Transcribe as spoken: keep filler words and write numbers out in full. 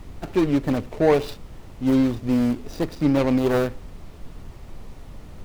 You can, of course, use the sixty millimeter